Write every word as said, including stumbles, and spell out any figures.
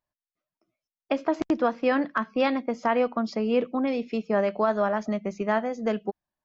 Esta situación hacía necesario conseguir un edificio adecuado a las necesidades del público.